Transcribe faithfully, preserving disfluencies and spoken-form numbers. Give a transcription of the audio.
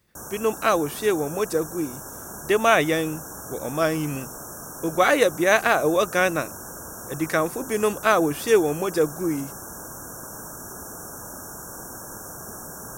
Binom a wohwie hɔn mogya gui de maa yɛn wɔ ɔman yi mu. Oguaa yɛ bea a ɛwɔ Ghana. Adikanfo binom a wohwie hɔn mogya gui.